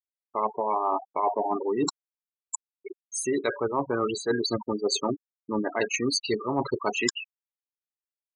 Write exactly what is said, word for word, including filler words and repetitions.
par rapport à, par rapport à Android, c'est la présence d'un logiciel de synchronisation nommé iTunes qui est vraiment très pratique.